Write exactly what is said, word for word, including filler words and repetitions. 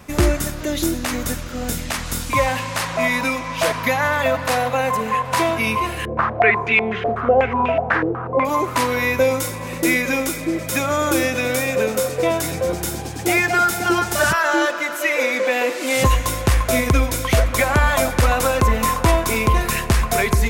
то, что не такой. Я иду, шагаю по воде, и я пройти могу. Уху, иду, иду, иду, иду, иду. Я иду туда, где тебя нет. Иду, шагаю по воде, и я пройти